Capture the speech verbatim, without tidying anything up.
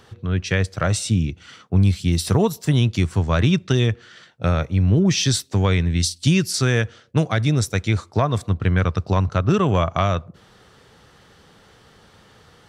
часть России. У них есть родственники, фавориты, э, имущество, инвестиции. Ну, один из таких кланов, например, это клан Кадырова, а